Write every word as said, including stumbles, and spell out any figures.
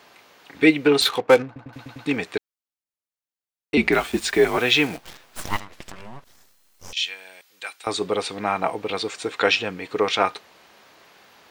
byť byl schopen Dimitri i grafického režimu, že data zobrazovaná na obrazovce v každém mikrořádku